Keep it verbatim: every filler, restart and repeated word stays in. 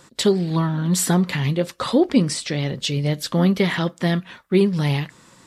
to learn some kind of coping strategy that's going to help them relax